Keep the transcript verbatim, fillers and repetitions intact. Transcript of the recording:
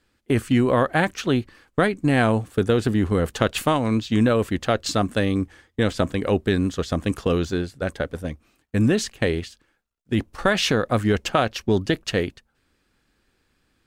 if you are actually, right now, for those of you who have touch phones, you know if you touch something, you know, something opens or something closes, that type of thing. In this case, the pressure of your touch will dictate